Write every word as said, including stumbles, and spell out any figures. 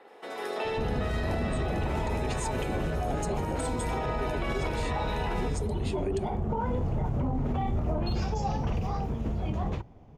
Nichts zu tun, als auch Ausflugsfahrer bewegte sich wesentlich weiter.